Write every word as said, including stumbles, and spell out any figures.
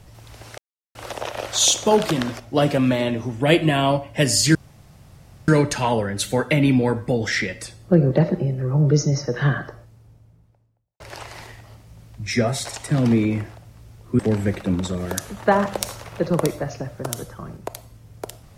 Spoken like a man who right now has zero, zero tolerance for any more bullshit. Well, you're definitely in the wrong business for that. Just tell me who your victims are. That's the topic best left for another time.